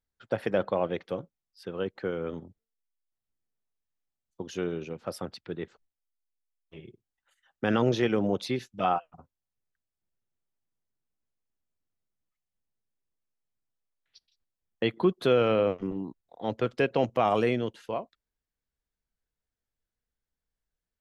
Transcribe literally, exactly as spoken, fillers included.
Tout à fait d'accord avec toi. C'est vrai que faut que je, je fasse un petit peu d'effort. Et maintenant que j'ai le motif, bah, écoute, euh, on peut peut-être en parler une autre fois.